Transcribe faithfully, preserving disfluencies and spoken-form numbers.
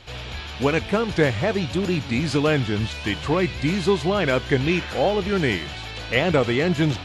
When it comes to heavy-duty diesel engines, Detroit Diesel's lineup can meet all of your needs and are the engines